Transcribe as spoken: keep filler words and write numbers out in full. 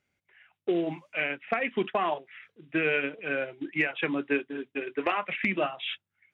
om uh, vijf voor twaalf de, uh, ja, zeg maar de, de, de, de watervilla's